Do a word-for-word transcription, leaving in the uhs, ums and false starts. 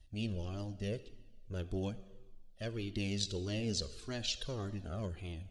Meanwhile, Dick, my boy, every day's delay is a fresh card in our hand.